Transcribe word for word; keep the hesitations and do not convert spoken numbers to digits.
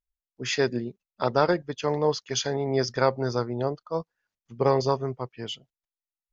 Usiedli, a Darek wyciągnął z kieszeni niezgrabne zawiniątko w brązowym papierze.